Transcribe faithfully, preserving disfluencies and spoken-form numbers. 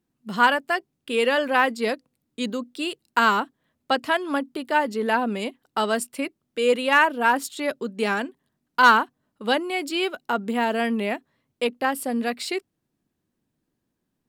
भारतक केरल राज्यक इदुक्की आ पथनमथिट्टा जिलामे अवस्थित पेरियार राष्ट्रीय उद्यान आ वन्यजीव अभयारण्य एकटा संरक्षित